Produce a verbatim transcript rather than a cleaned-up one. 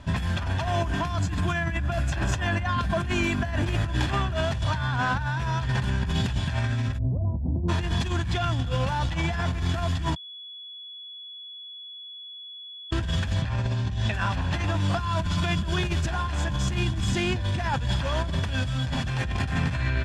Old horse is weary, but sincerely I believe that he can pull a fly. Moved into the jungle of the agricultural, and I'll dig a flower, scrape the weeds, and I'll succeed in seeing cabbage growing through.